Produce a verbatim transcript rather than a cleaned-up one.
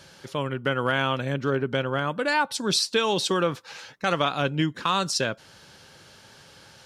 iPhone had been around, Android had been around, but apps were still sort of kind of a, a new concept.